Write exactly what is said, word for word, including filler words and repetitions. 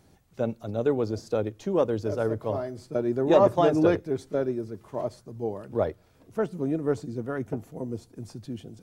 Then another was a study, two others That's as I recall. The Klein study. The yeah, Rothman-Lichter study. study is across the board. Right. First of all, universities are very conformist institutions.